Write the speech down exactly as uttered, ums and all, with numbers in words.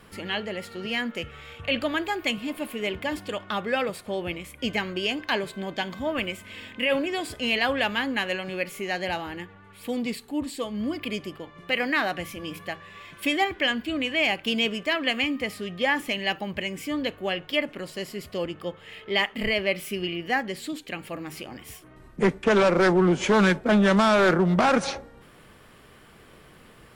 del estudiante. El comandante en jefe Fidel Castro habló a los jóvenes y también a los no tan jóvenes reunidos en el aula magna de la Universidad de La Habana. Fue un discurso muy crítico, pero nada pesimista. Fidel planteó una idea que inevitablemente subyace en la comprensión de cualquier proceso histórico, la reversibilidad de sus transformaciones. Es que las revoluciones están llamadas a derrumbarse